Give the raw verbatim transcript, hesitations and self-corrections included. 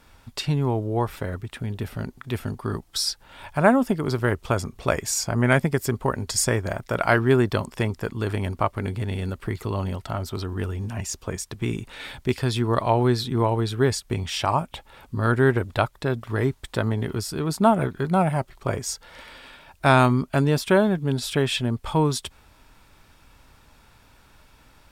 continual warfare between different different groups. And I don't think it was a very pleasant place. I mean, I think it's important to say that, that I really don't think that living in Papua New Guinea in the pre-colonial times was a really nice place to be, because you were always you always risked being shot, murdered, abducted, raped. I mean, it was it was not a not a happy place. Um, and the Australian administration imposed